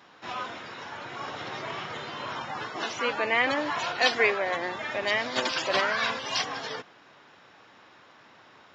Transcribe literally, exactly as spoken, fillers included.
You see bananas everywhere. Bananas, bananas.